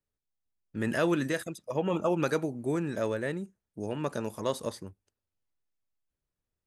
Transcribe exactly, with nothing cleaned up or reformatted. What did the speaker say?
من اول الدقيقه خمسة، هم من اول ما جابوا الجون الاولاني وهم كانوا خلاص اصلا.